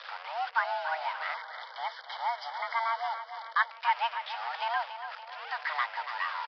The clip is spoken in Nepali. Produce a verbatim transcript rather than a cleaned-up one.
पनि महिनामा यस खेल जित्नका लागि अत्यधिक जोड दिनु दुःखलाग्दो कुरा हो।